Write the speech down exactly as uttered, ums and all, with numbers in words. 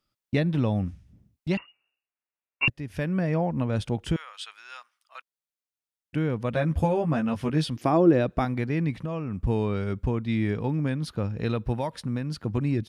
janteloven. Ja, det fandme er i orden at være struktør og så videre. Og dør, hvordan prøver man at få det som faglærer banket ind i knolden på, øh, på de unge mennesker, eller på voksne mennesker på niogtyve